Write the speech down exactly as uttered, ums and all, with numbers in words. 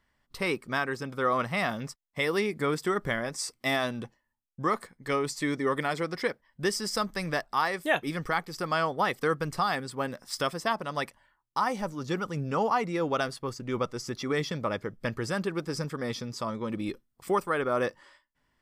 take matters into their own hands, Haley goes to her parents and Brooke goes to the organizer of the trip. This is something that I've yeah. even practiced in my own life. There have been times when stuff has happened. I'm like, I have legitimately no idea what I'm supposed to do about this situation, but I've been presented with this information, so I'm going to be forthright about it.